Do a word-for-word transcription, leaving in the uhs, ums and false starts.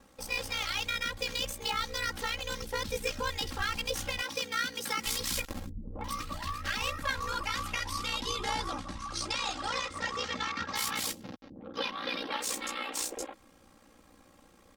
Schnell, schnell, einer nach dem nächsten. Wir haben nur noch zwei Minuten vierzig Sekunden. Ich frage nicht mehr nach dem Namen, ich sage nicht mehr. Einfach nur ganz, ganz schnell die Lösung. Schnell, null eins drei sieben neun acht drei. Jetzt bin ich euch schnell.